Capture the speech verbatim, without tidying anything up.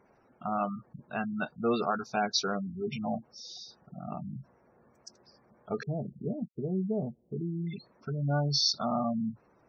um, and those artifacts are in the original. Um, okay, yeah, so there you go. Pretty, pretty nice. Um,